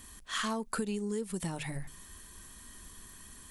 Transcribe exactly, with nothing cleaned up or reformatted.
How could he live without her?